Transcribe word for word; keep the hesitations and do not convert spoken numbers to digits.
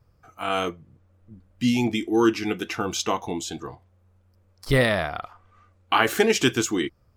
uh, being the origin of the term Stockholm Syndrome. Yeah. I finished it this week.